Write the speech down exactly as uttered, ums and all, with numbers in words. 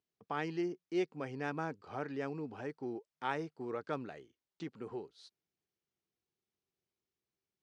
तपाईँले एक महिनामा घर ल्याउनुभएको आयको रकमलाई टिप्नुहोस्।